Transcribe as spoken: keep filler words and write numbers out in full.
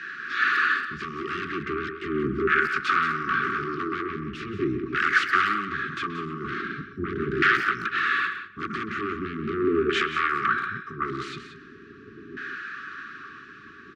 The art director at the time of M T V explained to me what had happened. The country of Mongolia, Shimano, was